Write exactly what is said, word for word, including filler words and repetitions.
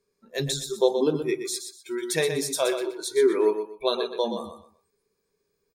enters the Bobolympics to retain his title as Hero of Planet Bomber.